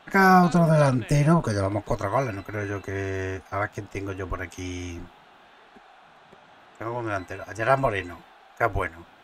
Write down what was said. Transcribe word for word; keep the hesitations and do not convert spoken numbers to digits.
Acá otro delantero, que llevamos cuatro goles, no creo yo que... A ver quién tengo yo por aquí. Tengo un delantero. A Gerard Moreno, que es bueno.